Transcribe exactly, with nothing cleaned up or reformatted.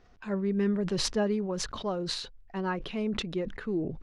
I remember the study was close, and I came to get cool.